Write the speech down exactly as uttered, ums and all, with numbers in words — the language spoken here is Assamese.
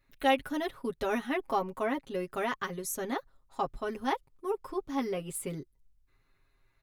কাৰ্ডখনত সুতৰ হাৰ কম কৰাক লৈ কৰা আলোচনা সফল হোৱাত মোৰ খুব ভাল লাগিছিল।